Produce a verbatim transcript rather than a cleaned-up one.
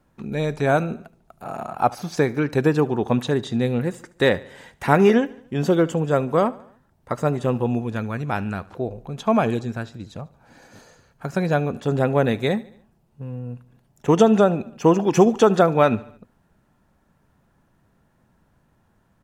대한 압수수색을 대대적으로 검찰이 진행을 했을 때 당일 윤석열 총장과 박상기 전 법무부 장관이 만났고 그건 처음 알려진 사실이죠. 박상기 장, 전 장관에게 음, 조전 전, 조국, 조국 전 장관